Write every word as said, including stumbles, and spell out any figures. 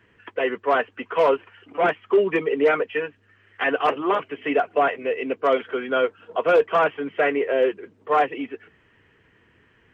David Price, because Price schooled him in the amateurs, and I'd love to see that fight in the in the pros, because, you know, I've heard Tyson saying uh, Price he's